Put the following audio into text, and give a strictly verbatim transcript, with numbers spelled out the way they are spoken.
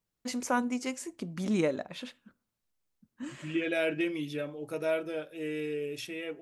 Şimdi sen diyeceksin ki bilyeler. Bilyeler demeyeceğim. O kadar da e, şeye